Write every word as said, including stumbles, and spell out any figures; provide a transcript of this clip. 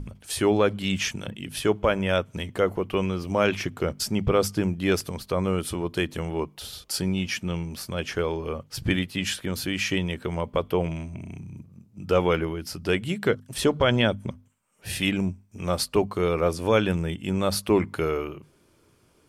все логично, и все понятно, и как вот он из мальчика с непростым детством становится вот этим вот циничным сначала спиритическим священником, а потом доваливается до гика, все понятно. Фильм настолько разваленный и настолько